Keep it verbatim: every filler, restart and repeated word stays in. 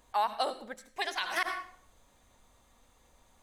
อ๋อเออกูเป็นเพื่อนเจ้าสาว